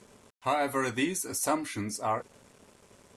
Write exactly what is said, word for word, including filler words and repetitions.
However, these assumptions are